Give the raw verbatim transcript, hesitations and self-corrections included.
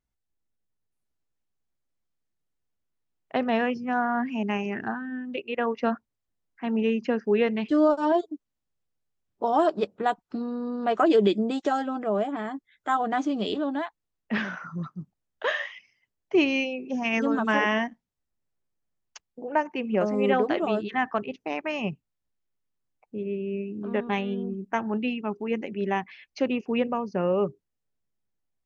Ê mày ơi, ờ, hè này đã định đi đâu chưa? Hay mình đi chơi Phú Yên đi? Chưa ấy, có vậy là ừm, mày có dự định đi chơi luôn rồi á hả? Tao còn đang suy nghĩ luôn á. Thì hè Nhưng rồi mà phụ mà cũng đang tìm hiểu xem đi ừ đâu, đúng tại vì rồi. ý là còn ít phép ấy. Thì đợt này Ừm, tao muốn đi vào Phú Yên tại vì là chưa đi Phú Yên bao giờ.